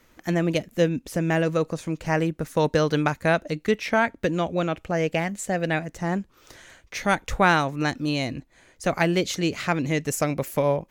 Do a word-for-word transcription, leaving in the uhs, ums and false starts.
And then we get the some mellow vocals from Kelly before building back up. A good track, but not one I'd play again. seven out of ten. Track twelve, Let Me In. So I literally haven't heard this song before.